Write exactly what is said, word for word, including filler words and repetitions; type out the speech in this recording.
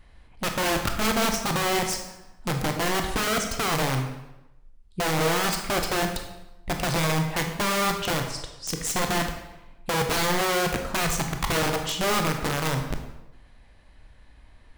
If you promise the highest of the God-fearers tell them, your last contempt, because I have not just succeeded in valuing the classic approach you have brought up.